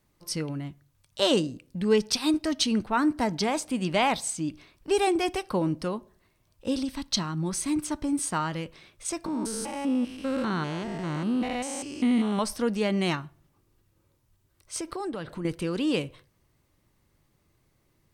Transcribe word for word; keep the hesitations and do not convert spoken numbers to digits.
Ehi, duecentocinquanta gesti diversi, vi rendete conto? E li facciamo senza pensare, secondo il nostro D N A. Secondo alcune teorie,